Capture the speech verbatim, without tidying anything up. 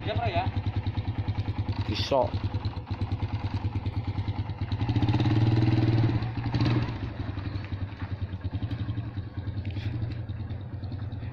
Ya bro ya. Bisa.